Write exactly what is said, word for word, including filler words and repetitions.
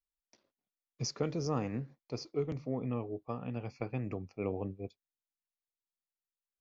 Es könnte sein, dass irgendwo in Europa ein Referendum verloren wird.